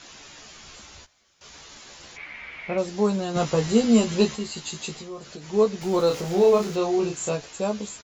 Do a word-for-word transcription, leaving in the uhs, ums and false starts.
разбойное нападение две тысячи четвёртый год город вологда улица октябрьская